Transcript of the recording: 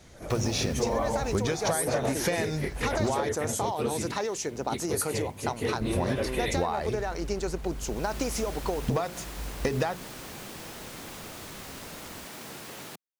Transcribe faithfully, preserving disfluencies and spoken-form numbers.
position. We're just trying to defend wide and out. 然后是他又选择把自己的科技往上攀。那这样的部队量一定就是不足，那 D C 又不够多。But that